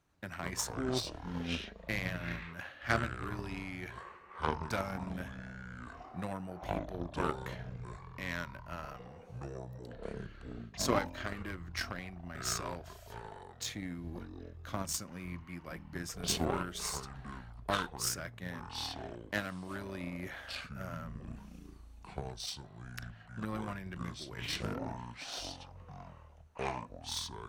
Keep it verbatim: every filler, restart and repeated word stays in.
in high school, and haven't really done normal people work, and um, so I've kind of trained myself to constantly be like business first, art second, and I'm really um, really wanting to move away from that.